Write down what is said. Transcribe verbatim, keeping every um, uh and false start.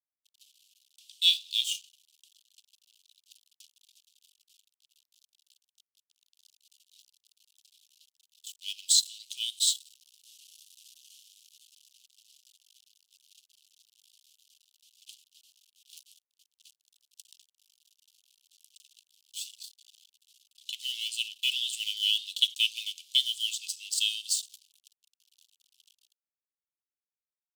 Keep thinking of the bigger versions of themselves.